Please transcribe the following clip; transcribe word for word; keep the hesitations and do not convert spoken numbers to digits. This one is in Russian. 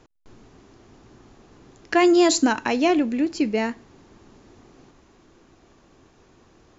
конечно а я люблю тебя